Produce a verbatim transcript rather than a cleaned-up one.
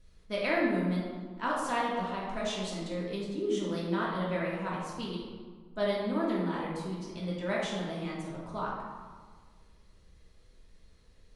The air movement outside of the high pressure center is usually not at a very high speed, but in northern latitudes in the direction of the hands of a clock.